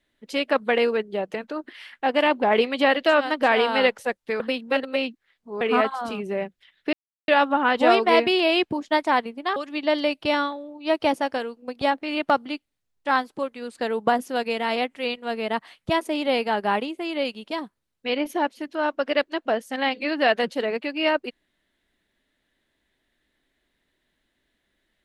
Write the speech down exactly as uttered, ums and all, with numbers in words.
बच्चे कब बड़े बन जाते हैं। तो अगर आप गाड़ी में जा रहे हो तो आप अच्छा अपना अच्छा। गाड़ी में रख सकते हो, एक बार में बढ़िया हाँ चीज है। फिर फिर आप वहां वही मैं जाओगे। भी यही पूछना चाह रही थी ना, फोर व्हीलर लेके आऊं या कैसा करूं, या फिर ये पब्लिक ट्रांसपोर्ट यूज करूं, बस वगैरह या ट्रेन वगैरह, क्या सही रहेगा, गाड़ी सही रहेगी क्या? मेरे हिसाब से तो आप अगर अपना पर्सनल आएंगे तो ज्यादा अच्छा रहेगा, क्योंकि आप